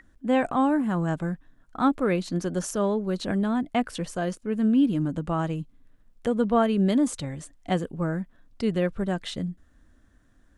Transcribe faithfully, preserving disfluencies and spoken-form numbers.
There are, however, operations of the soul which are not exercised through the medium of the body, though the body ministers, as it were, to their production.